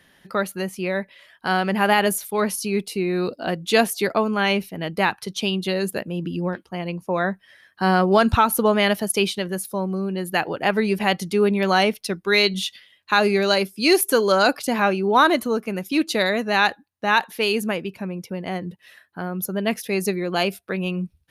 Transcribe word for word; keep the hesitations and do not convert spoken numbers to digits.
the course of this year, um, and how that has forced you to adjust your own life and adapt to changes that maybe you weren't planning for. Uh, one possible manifestation of this full moon is that whatever you've had to do in your life to bridge how your life used to look to how you want it to look in the future, that that phase might be coming to an end. Um, so the next phase of your life, bringing